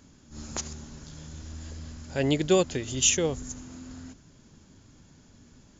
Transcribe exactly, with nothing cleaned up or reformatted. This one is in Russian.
анекдоты еще